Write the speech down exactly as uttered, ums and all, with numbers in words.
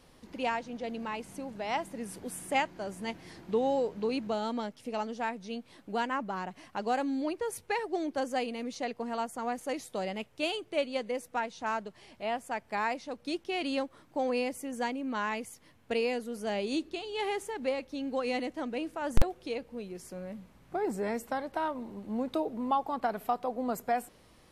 Triagem de animais silvestres, os setas, né, do, do Ibama, que fica lá no Jardim Guanabara. Agora, muitas perguntas aí, né, Michele, com relação a essa história, né? Quem teria despachado essa caixa, o que queriam com esses animais presos aí, quem ia receber aqui em Goiânia também, fazer o que com isso, né? Pois é, a história está muito mal contada, faltam algumas peças.